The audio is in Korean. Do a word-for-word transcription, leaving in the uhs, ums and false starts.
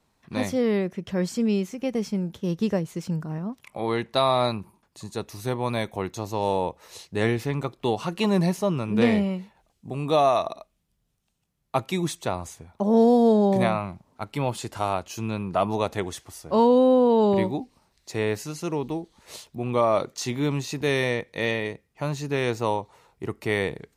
네. 사실 그 결심이 쓰게 되신 계기가 있으신가요? 어, 일단 진짜 두세 번에 걸쳐서 낼 생각도 하기는 했었는데 네. 뭔가 아끼고 싶지 않았어요. 오. 그냥 아낌없이 다 주는 나무가 되고 싶었어요. 오. 그리고 제 스스로도 뭔가 지금 시대에 현 시대에서 이렇게